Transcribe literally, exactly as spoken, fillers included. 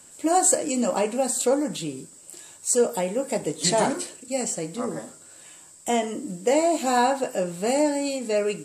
Plus, you know, I do astrology. So I look at the chart. You do? Yes, I do. Okay. And they have a very, very